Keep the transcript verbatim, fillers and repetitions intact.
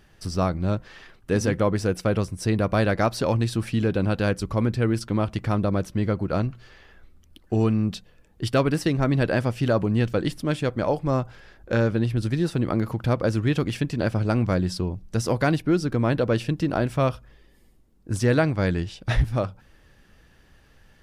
zu sagen, ne? Der ist ja, glaube ich, seit zweitausendzehn dabei, da gab es ja auch nicht so viele, dann hat er halt so Commentaries gemacht, die kamen damals mega gut an. Und ich glaube, deswegen haben ihn halt einfach viele abonniert, weil ich zum Beispiel habe mir auch mal, äh, wenn ich mir so Videos von ihm angeguckt habe, also Real Talk, ich finde ihn einfach langweilig so. Das ist auch gar nicht böse gemeint, aber ich finde ihn einfach sehr langweilig, einfach.